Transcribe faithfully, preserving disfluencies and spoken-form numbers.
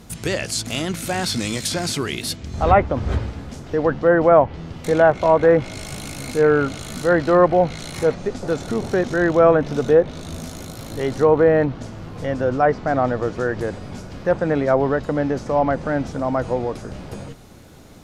bits, and fastening accessories. I like them. They work very well. They last all day. They're very durable. The, the screw fit very well into the bit. They drove in, and the lifespan on it was very good. Definitely, I would recommend this to all my friends and all my co-workers.